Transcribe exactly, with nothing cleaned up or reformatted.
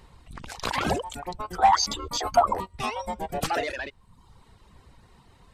Class two to go.